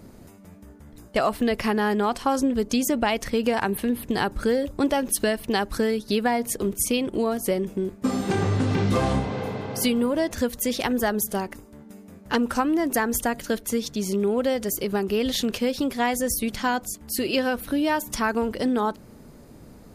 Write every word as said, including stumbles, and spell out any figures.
Der offene Kanal Nordhausen wird diese Beiträge am fünften April und am zwölften April jeweils um zehn Uhr senden. Synode trifft sich am Samstag. Am kommenden Samstag trifft sich die Synode des Evangelischen Kirchenkreises Südharz zu ihrer Frühjahrstagung in Nord.